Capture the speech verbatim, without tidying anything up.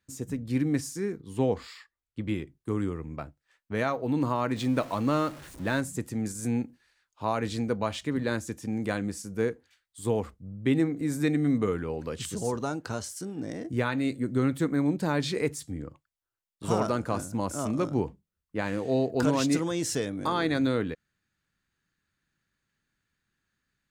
sete girmesi zor gibi görüyorum ben. Veya onun haricinde ana lens setimizin haricinde başka bir lens setinin gelmesi de zor. Benim izlenimim böyle oldu açıkçası. Zordan kastın ne? Yani görüntü yönetmeni bunu tercih etmiyor. Zordan ha, kastım ha, aslında ha. bu. Yani o onu karıştırmayı hani, sevmiyor. Aynen öyle.